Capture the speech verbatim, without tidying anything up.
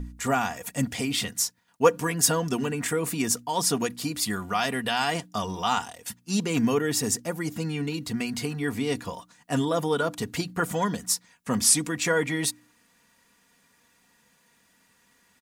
drive, and patience. What brings home the winning trophy is also what keeps your ride or die alive. eBay Motors has everything you need to maintain your vehicle and level it up to peak performance, from superchargers